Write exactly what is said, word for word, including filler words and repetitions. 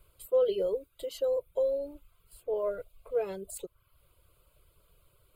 portfolio to show all four Grand Slams.